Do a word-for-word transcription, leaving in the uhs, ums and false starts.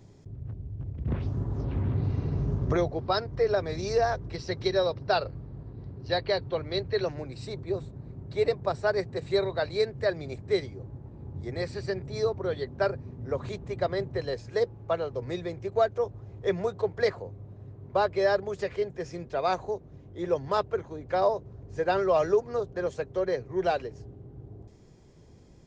Preocupante la medida que se quiere adoptar, ya que actualmente los municipios quieren pasar este fierro caliente al ministerio y en ese sentido proyectar logísticamente el S L E P para el dos mil veinticuatro es muy complejo. Va a quedar mucha gente sin trabajo y los más perjudicados serán los alumnos de los sectores rurales.